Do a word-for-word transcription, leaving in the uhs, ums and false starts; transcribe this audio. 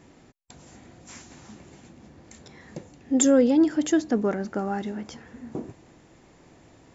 джой я не хочу с тобой разговаривать